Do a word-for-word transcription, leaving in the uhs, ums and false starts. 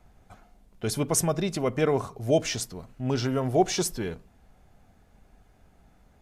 То есть вы посмотрите, во-первых, в общество. Мы живем в обществе,